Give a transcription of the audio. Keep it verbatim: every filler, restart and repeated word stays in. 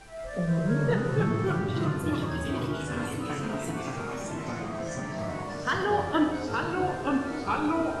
Hallo und hallo und hallo.